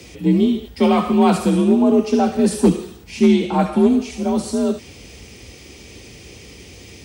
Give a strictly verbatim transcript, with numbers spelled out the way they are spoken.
de mii, ce-o la cunoaște lui numărul, ce l-a crescut. Și atunci vreau să